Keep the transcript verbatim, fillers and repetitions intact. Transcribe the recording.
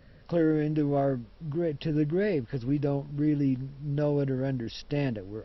clear into our to the grave, because we don't really know it or understand it. We're